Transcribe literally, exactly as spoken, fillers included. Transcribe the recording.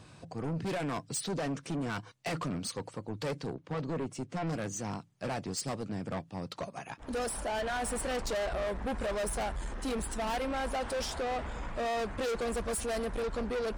Korumpirano, studentkinja Ekonomskog fakulteta u Podgorici Tamara za Radio Slobodna Evropa odgovara. Dosta nas se sreće upravo sa tim stvarima, zato što prilikom zaposlenja, prilikom bilo